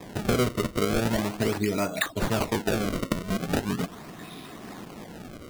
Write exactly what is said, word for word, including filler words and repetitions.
mujeres torturadas y mujeres violadas. O sea, porque